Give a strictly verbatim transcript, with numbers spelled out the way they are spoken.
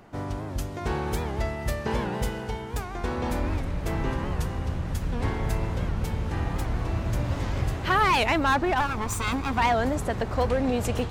Hi, I'm Aubrey Oliverson, a violinist at the Colburn Music